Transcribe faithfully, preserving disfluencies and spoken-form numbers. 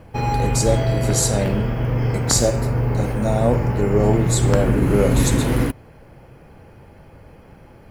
exactly the same, except that now the roles were reversed.